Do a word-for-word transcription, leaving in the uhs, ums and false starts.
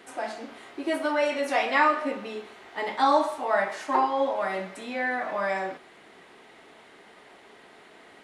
question, because the way it is right now, it could be an elf or a troll or a deer or a